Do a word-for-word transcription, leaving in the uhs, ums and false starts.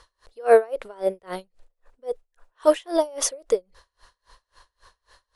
You are right, Valentine. But how shall I ascertain?